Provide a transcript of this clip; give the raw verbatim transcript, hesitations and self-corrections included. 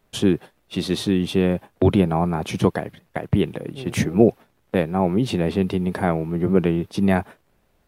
是其实是一些古典，然后拿去做改改变的一些曲目。嗯、对，那我们一起来先听听看，我们原本的尽量